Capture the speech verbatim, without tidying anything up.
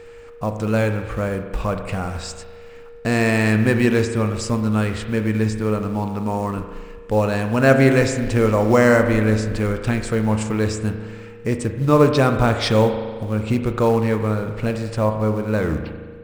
of the Loud and Proud podcast. Um, maybe you listen to it on a Sunday night, maybe you listen to it on a Monday morning, but um, whenever you listen to it or wherever you listen to it, thanks very much for listening. It's another jam-packed show. I'm going to keep it going here. We're going to have plenty to talk about with Loud.